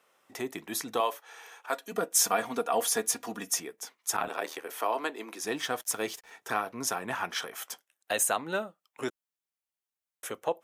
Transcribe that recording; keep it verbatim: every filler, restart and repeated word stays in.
in Düsseldorf hat über zweihundert Aufsätze publiziert. Zahlreiche Reformen im Gesellschaftsrecht tragen seine Handschrift. Als Sammler für Pop